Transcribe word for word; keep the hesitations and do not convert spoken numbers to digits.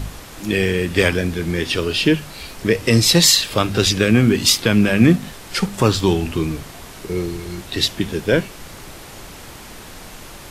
değerlendirmeye çalışır ve ensest fantazilerinin ve istemlerinin çok fazla olduğunu tespit eder.